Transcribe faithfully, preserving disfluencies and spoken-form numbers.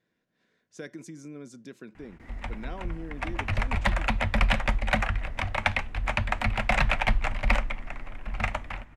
Second season was a different thing. But now I'm hearing David kind of